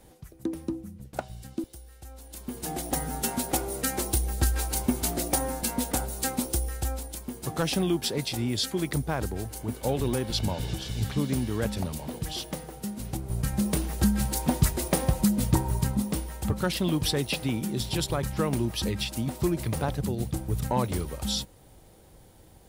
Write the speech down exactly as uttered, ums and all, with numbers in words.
Percussion Loops H D is fully compatible with all the latest models, including the Retina models. Percussion Loops H D is just like Drum Loops H D, fully compatible with Audio Bus.